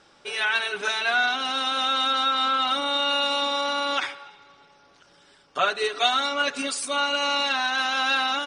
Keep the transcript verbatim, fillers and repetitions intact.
على الفلاح قد قامت الصلاة.